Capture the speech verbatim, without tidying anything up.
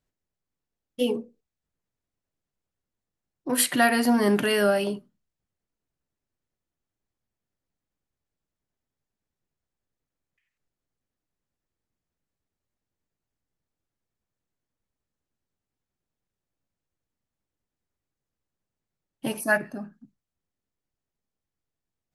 Sí. Ush, claro, es un enredo ahí. Exacto.